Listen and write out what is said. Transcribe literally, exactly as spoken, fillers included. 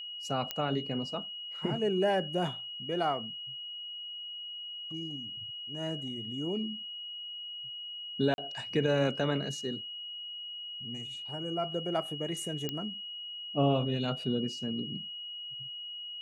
صعبتها عليك انا صح؟ هل اللاعب ده بيلعب في نادي ليون؟ لا كده تمن اسئله. مش هل اللاعب ده بيلعب في باريس سان جيرمان؟ اه بيلعب في باريس سان جيرمان.